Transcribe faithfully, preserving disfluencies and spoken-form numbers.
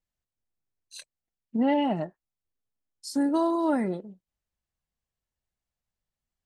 ねえ、すごい。